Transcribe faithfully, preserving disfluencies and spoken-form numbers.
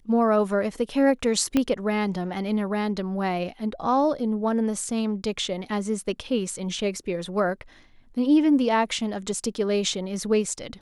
Moreover, if the characters speak at random and in a random way, and all in one and the same diction as is the case in Shakespeare's work, then even the action of gesticulation is wasted.